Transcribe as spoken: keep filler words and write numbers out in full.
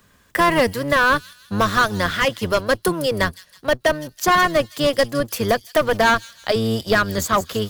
ꯀꯔꯗꯨꯅ ꯃꯍꯥꯛꯅ ꯍꯥꯏꯈꯤꯕ ꯃꯇꯨꯡ ꯏꯟꯅ ꯃꯇꯝ ꯆꯥꯅ ꯀꯦꯛ ꯑꯗꯨ ꯊꯤꯜꯂꯛꯇꯕꯗ ꯑꯩ ꯌꯥꯝꯅ ꯁꯥꯎꯈꯤ꯫